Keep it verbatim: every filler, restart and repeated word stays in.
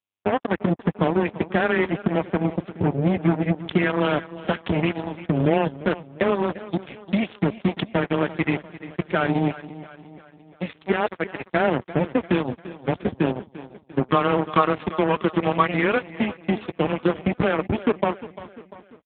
outra que você falou, esse cara ele se mostra muito disponível, que ela está querendo, não se mostra, é um lance difícil assim, que faz ela querer ficar ali desfiada daquele cara, com certeza, com certeza. O cara, o cara se coloca de uma maneira e, e se torna um desafio para ela. Por isso eu falo,